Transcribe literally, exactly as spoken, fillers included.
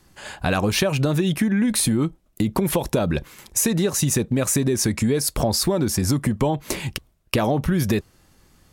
à la recherche d'un véhicule luxueux et confortable. C'est dire si cette Mercedes E Q S prend soin de ses occupants, car en plus d'être